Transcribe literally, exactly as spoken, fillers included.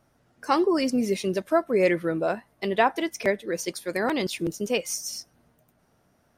Congolese musicians appropriated rumba and adapted its characteristics for their own instruments and tastes.